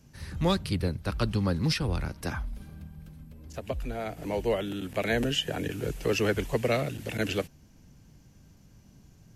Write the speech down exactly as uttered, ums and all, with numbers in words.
مؤكدا تقدم المشاورات. سبقنا موضوع البرنامج، يعني التوجهات الكبرى، البرنامج